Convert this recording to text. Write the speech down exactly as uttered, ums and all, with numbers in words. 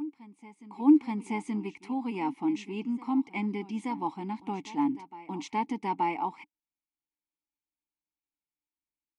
Kronprinzessin Victoria von Schweden kommt Ende dieser Woche nach Deutschland und stattet dabei auch